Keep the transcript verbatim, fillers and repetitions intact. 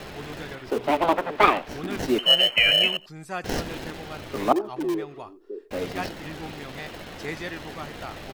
오늘 북한의 군용 군사 지원을 제공한 아홉 명과 기간 일곱 명의 제재를 부과했다.